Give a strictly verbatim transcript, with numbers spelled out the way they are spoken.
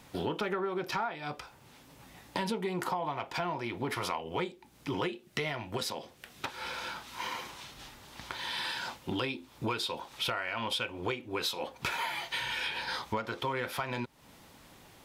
looked like a real good tie-up. Ends up getting called on a penalty, which was a late, late damn whistle. Late whistle. Sorry, I almost said wait whistle. But the Toria find